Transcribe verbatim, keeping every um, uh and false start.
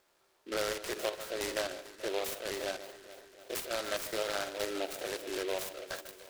برای کتاب خریدن، لباس خریدن، گفتم مسیحا رنگ‌های مختلف لباس دارن.